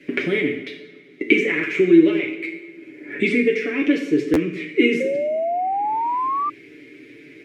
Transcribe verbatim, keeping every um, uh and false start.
the planet is actually like. You see, the TRAPPIST system is